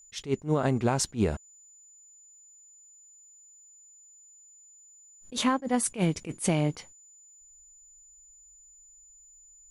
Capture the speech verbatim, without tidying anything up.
Steht nur ein Glas Bier. Ich habe das Geld gezählt.